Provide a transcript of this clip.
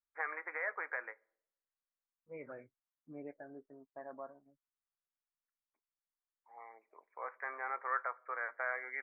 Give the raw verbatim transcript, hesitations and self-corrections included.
Family से गया कोई पहले? नहीं भाई, मेरे फैमिली से पहला बार है। हाँ तो फर्स्ट टाइम जाना थोड़ा टफ तो रहता है, क्योंकि